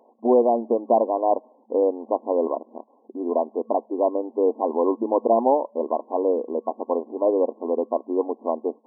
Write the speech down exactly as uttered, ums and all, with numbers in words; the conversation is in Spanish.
pueda intentar ganar en casa del Barça. Y durante prácticamente, salvo el último tramo, el Barça le, le pasa por encima y debe resolver el partido mucho antes